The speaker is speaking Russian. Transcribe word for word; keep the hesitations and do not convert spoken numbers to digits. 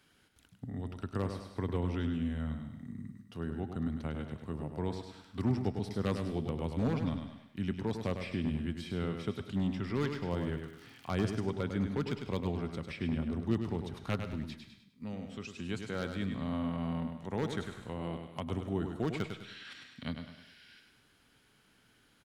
Вот как раз в продолжение твоего комментария такой вопрос. Дружба после развода возможна или просто общение? Ведь все-таки не чужой человек. А если вот один хочет продолжить общение, а другой против, как быть? Ну, слушайте, если один э, против, э, а другой хочет...